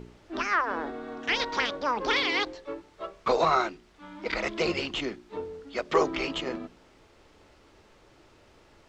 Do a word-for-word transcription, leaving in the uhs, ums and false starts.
No, I can't do that. Go on. You got a date, ain't you? You're broke, ain't you?